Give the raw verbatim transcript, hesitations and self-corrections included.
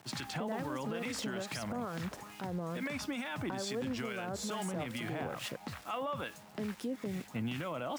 to tell the world that Easter is coming. It makes me happy to see the joy that so many of you have. I love it. And giving. And you know what else